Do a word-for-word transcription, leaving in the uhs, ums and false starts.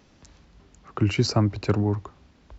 включи санкт петербург